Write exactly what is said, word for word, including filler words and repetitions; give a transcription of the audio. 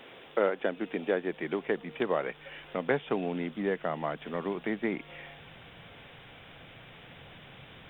အကြံပြုတင်ပြချက်တွေလုပ်ခဲ့ပြီးဖြစ်ပါတယ်။နော်ဘက်စုံကုန်နေပြီးတဲ့အခါမှာကျွန်တော်တို့အသေးစိတ်